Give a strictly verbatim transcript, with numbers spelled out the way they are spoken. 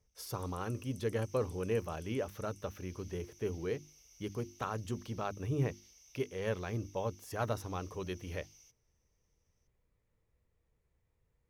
سامان کی جگہ پر ہونے والی افراتفری کو دیکھتے ہوئے، یہ کوئی تعجب کی بات نہیں ہے کہ ایئر لائن بہت زیادہ سامان کھو دیتی ہے۔